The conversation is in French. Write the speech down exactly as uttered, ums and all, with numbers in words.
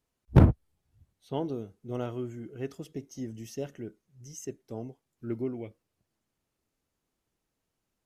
Sand dans la revue rétrospective du Cercle dix septembre, Le Gaulois.